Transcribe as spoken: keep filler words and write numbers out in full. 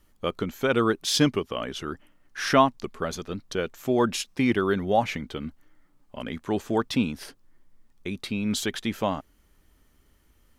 a Confederate sympathizer, shot the president at Ford's Theater in Washington on April fourteenth, eighteen sixty-five.